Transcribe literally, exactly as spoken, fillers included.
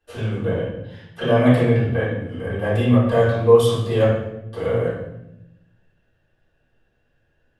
في ال في الأماكن ال ال القديمة بتاعة الأقصر ديّة.